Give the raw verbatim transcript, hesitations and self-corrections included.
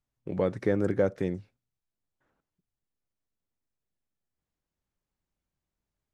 وبعد كده نرجع تاني.